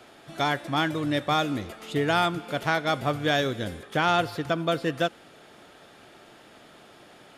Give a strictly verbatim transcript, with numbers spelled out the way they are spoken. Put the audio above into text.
काठमांडू नेपाल में श्री राम कथा का भव्य आयोजन चार सितंबर से दस